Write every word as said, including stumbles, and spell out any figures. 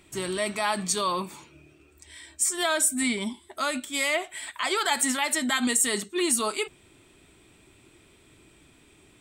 The legal job. Seriously, okay? Are you that is writing that message? Please, oh, if